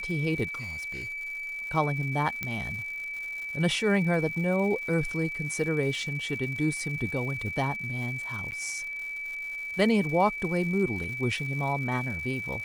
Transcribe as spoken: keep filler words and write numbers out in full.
He hated Crosby, calling him that man, and assuring her that no earthly consideration should induce him to go into that man's house. Then he had walked away moodily, wishing him all manner of evil.